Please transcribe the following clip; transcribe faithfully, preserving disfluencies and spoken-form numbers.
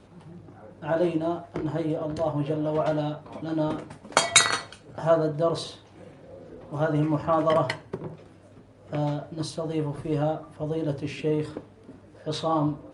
علينا أن هيئ الله جل وعلا لنا هذا الدرس وهذه المحاضرة نستضيف فيها فضيلة الشيخ عصام